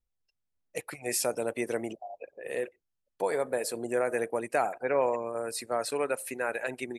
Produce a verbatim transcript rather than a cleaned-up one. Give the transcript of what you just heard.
e quindi è stata una pietra miliare. E poi vabbè, sono migliorate le qualità, però eh, si va solo ad affinare, anche mi